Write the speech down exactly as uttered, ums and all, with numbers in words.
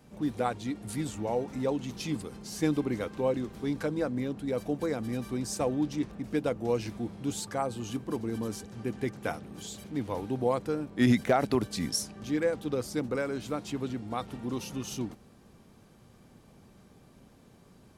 Acuidade visual e auditiva, sendo obrigatório o encaminhamento e acompanhamento em saúde e pedagógico dos casos de problemas detectados. Nivaldo Bota e Ricardo Ortiz, direto da Assembleia Legislativa de Mato Grosso do Sul.